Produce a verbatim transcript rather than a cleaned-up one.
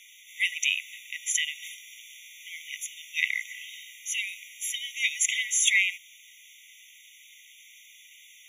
really deep instead of it's a little wider. So some of it was kind of strange.